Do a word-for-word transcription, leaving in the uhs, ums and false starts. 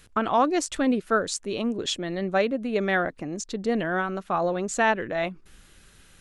On August twenty-first, the Englishmen invited the Americans to dinner on the following Saturday.